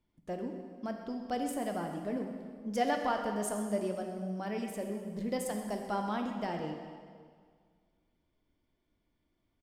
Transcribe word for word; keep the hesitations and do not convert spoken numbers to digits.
ತರು ಮತ್ತು ಪರಿಸರವಾದಿಗಳು ಜಲಪಾತದ ಸೌಂದರ್ಯವನ್ನು ಮರಳಿಸಲು ದೃಢ ಸಂಕಲ್ಪ ಮಾಡಿದ್ದಾರೆ.